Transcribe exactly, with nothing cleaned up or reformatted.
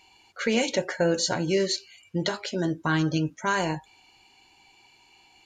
Creator codes are used in document binding prior.